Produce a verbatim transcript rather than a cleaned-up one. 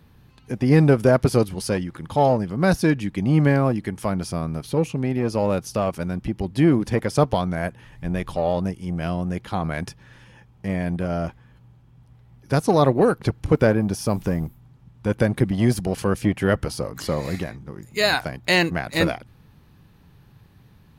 at the end of the episodes, we'll say you can call and leave a message, you can email, you can find us on the social medias, all that stuff. And then people do take us up on that, and they call and they email and they comment. And uh, that's a lot of work to put that into something that then could be usable for a future episode. So again, we yeah, thank and, Matt for and, that.